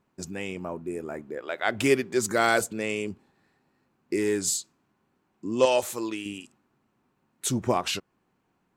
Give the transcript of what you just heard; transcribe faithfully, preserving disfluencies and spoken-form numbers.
his name out there like that. Like, I get it, this guy's name is lawfully Tupac Shakur.